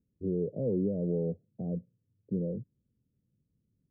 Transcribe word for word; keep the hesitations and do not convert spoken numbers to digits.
hear, oh yeah, well, I, you know,